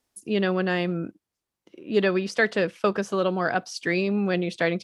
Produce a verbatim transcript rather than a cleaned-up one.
you know, when I'm, you know, when you start to focus a little more upstream, when you're starting